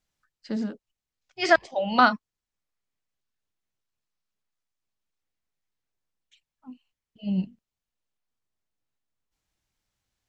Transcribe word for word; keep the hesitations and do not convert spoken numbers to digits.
就是寄生虫嘛。嗯，